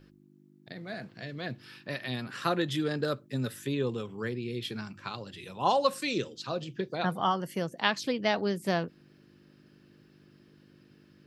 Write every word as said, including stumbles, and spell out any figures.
Amen. Amen. And how did you end up in the field of radiation oncology? Of all the fields, how did you pick that? Of all the fields. Actually, that was a